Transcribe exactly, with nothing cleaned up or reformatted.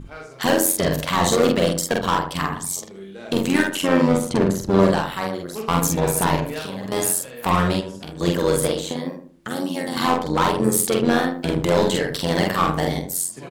host of Casually Baked the podcast. If you're curious to explore the highly responsible side of cannabis, farming, and legalization, I'm here to help lighten the stigma and build your canna confidence.